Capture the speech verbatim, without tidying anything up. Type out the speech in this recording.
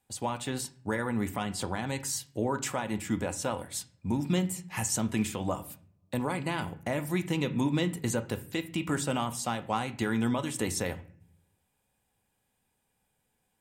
Swatches, rare and refined ceramics, or tried and true bestsellers, Movement has something she'll love. And right now, everything at Movement is up to fifty percent off site-wide during their Mother's Day sale.